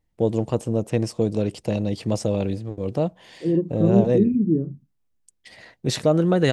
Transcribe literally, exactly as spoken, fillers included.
Bodrum katında tenis koydular, iki tane iki masa var bizim orada. Oğlum Ee, kanal iyi hani miydi ya? ışıklandırmayı da